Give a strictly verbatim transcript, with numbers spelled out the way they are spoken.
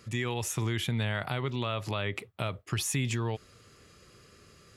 deal solution there. I would love like a procedural